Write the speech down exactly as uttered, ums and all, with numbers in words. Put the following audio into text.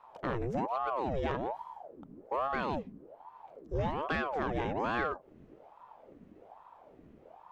อ่านหนังสือที่ไม่ดีหรือยังเลี้ยงกินข่าวใหญ่ไหม